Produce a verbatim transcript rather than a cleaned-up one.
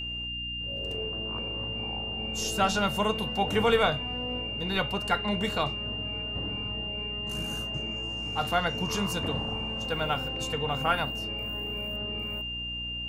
Сега ще ме фърнат от покрива ли, бе? Миналия път как му убиха? А това е ме кученцето. Ще, ме нах... ще го нахранят.